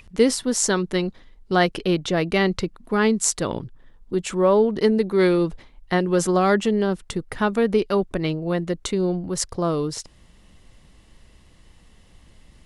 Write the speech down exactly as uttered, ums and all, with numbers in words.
This was something like a gigantic grindstone, which rolled in the groove and was large enough to cover the opening when the tomb was closed.